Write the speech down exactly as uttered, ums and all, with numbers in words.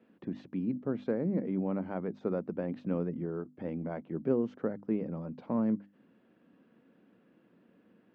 to speed per se. You want to have it so that the banks know that you're paying back your bills correctly and on time.